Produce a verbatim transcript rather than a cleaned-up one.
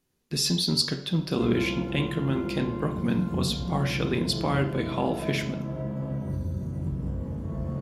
The Simpsons cartoon television anchorman Kent Brockman was partially inspired by Hal Fishman.